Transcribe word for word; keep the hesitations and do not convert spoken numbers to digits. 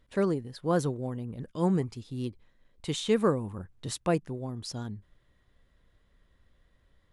Surely this was a warning, an omen to heed, to shiver over despite the warm sun.